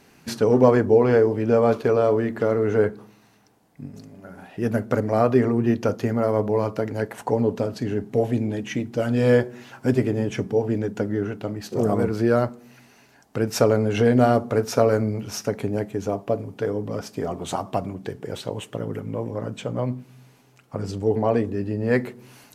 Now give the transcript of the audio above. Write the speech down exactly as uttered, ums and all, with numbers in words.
Isté obavy boli aj u vydavateľa, u IKARu, že jednak pre mladých ľudí tá Timrava bola tak nejak v konotácii, že povinné čítanie. Viete, keď niečo povinné, tak je, že tam istá averzia. Predsa len žena, predsa len z také nejakej západnutej oblasti, alebo západnutej, ja sa ospravedlňujem Novohradčanom, ale z dvoch malých dediniek.